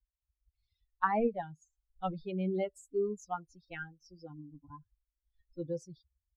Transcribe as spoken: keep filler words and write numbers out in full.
All das habe ich in den letzten zwanzig Jahren zusammengebracht, sodass ich